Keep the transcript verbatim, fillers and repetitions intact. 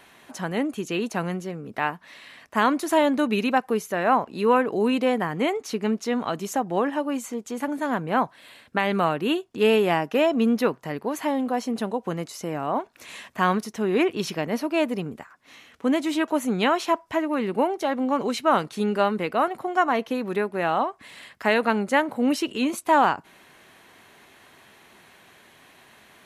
저는 디제이 정은지입니다. 다음 주 사연도 미리 받고 있어요. 이월 오일에 나는 지금쯤 어디서 뭘 하고 있을지 상상하며 말머리 예약의 민족 달고 사연과 신청곡 보내주세요. 다음 주 토요일 이 시간에 소개해드립니다. 보내주실 곳은요. 샵 팔구일공, 짧은 건 오십 원, 긴 건 백 원, 콩과 마이케이 무료고요. 가요광장 공식 인스타와